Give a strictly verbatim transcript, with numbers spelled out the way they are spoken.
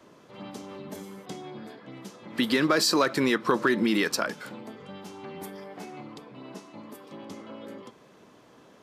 Begin by selecting the appropriate media type.